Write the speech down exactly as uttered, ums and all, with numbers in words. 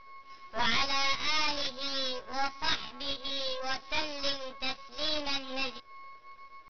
وعلى آله وصحبه وسلم تسليما مزيدا.